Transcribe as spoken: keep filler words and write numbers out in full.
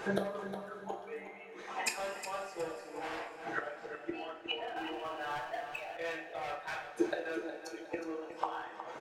And uh, have to,